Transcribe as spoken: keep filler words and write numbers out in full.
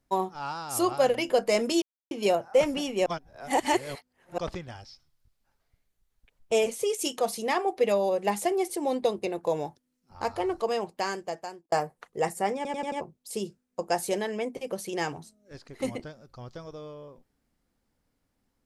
Ah, Súper vale. rico, te envidio, te envidio. Bueno, eh, cocinas. Eh, sí, sí, cocinamos, pero lasaña hace un montón que no como. Acá no Ah, comemos tanta, tanta lasaña, pero sí, ocasionalmente cocinamos. es que como, te- como tengo do-